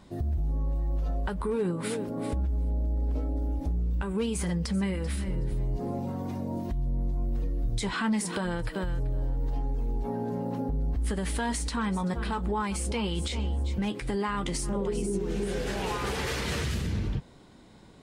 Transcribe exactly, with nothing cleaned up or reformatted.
A groove. A reason to move. Johannesburg. For the first time on the Club Y stage, make the loudest noise.